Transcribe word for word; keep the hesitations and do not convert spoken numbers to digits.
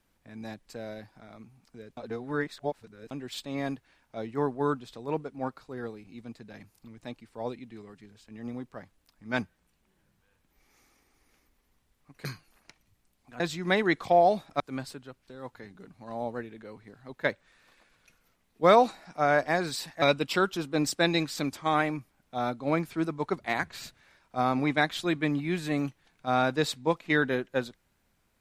and that uh, um, that uh, to worry, understand uh, your word just a little bit more clearly even today. And we thank you for all that you do, Lord Jesus. In your name we pray. Amen. Okay. As you may recall, uh, the message up there. Okay, good. We're all ready to go here. Okay. Well, uh, as uh, the church has been spending some time uh, going through the book of Acts, um, we've actually been using uh, this book here to as